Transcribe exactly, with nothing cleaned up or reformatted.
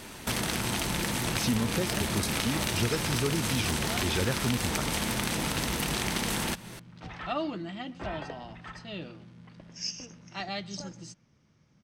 Si mon test est positif, je reste isolé dix jours et j'alerte mes compagnons. Oh, and the head falls off too. I, I just have to